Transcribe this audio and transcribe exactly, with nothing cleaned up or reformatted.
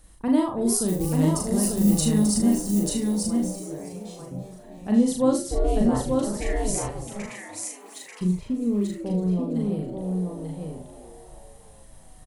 I now also began to collect the materials left, materials left. And this was, and this was continually falling on the head, falling on the head.